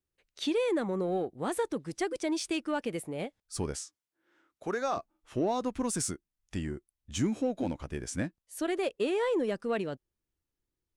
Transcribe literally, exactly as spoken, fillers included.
綺麗なものをわざとぐちゃぐちゃにしていくわけですね。そうです。これがフォワードプロセスっていう順方向の過程ですね。それで エーアイ の役割は